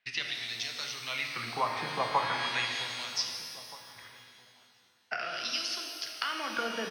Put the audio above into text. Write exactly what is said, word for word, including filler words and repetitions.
Poziția privilegiată a jurnalistului cu acces la foarte multă informație. Eu sunt, am o doză